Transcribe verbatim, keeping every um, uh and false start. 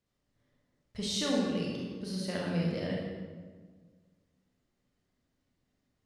personlig på sociala medier.